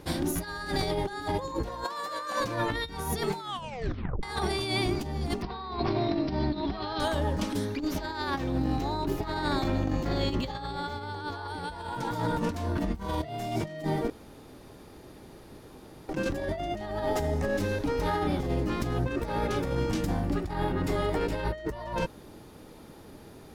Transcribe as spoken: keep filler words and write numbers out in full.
Ça n'est pas pour moi, laissez-moi merveiller et prendre mon envol. Nous allons enfin nous régaler.